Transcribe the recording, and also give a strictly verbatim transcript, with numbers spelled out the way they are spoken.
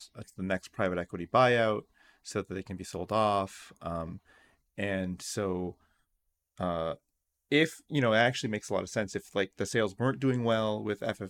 it's the next private equity buyout so that they can be sold off. Um, and so uh, if, you know, it actually makes a lot of sense if like the sales weren't doing well with F F